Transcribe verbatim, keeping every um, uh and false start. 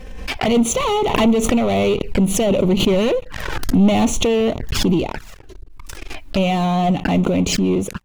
And instead, I'm just going to write, instead over here, master P D F. And I'm going to use